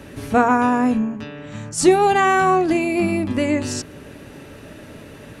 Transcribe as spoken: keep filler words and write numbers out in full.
Fine, soon I'll leave this